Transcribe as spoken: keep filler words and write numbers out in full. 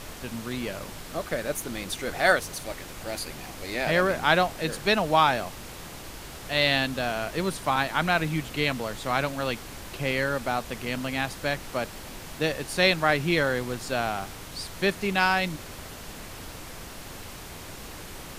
than Rio. Okay, that's the main strip. Harris is fucking depressing now, but yeah. Harris, I, mean, I don't. Sure. It's been a while, and uh, it was fine. I'm not a huge gambler, so I don't really care about the gambling aspect. But th it's saying right here it was uh, fifty-nine.